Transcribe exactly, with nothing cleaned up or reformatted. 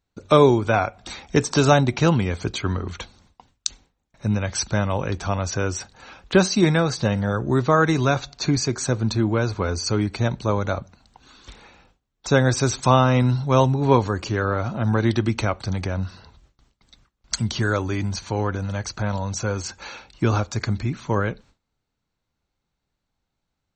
Oh, that. It's designed to kill me if it's removed. In the next panel, Etana says, just so you know, Stanger, we've already left two six seven two Wes Wes, so you can't blow it up. Stanger says, fine. Well, move over, Kira. I'm ready to be captain again. And Kira leans forward in the next panel and says, you'll have to compete for it.